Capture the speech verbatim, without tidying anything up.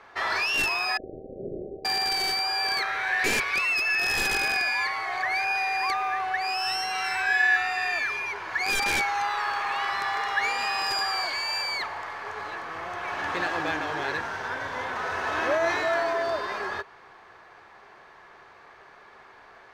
Kinakabahan ako, Mare.